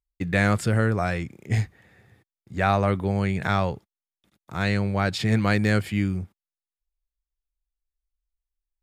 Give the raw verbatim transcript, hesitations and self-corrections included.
it down to her like, y'all are going out. I am watching my nephew